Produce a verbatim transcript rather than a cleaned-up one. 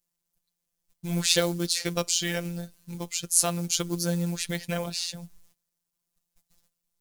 Musiał być chyba przyjemny, bo przed samym przebudzeniem uśmiechnęłaś się.